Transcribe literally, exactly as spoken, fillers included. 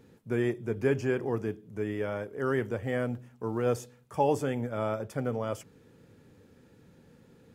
the, the digit or the, the uh, area of the hand or wrist, causing uh, a tendon laceration.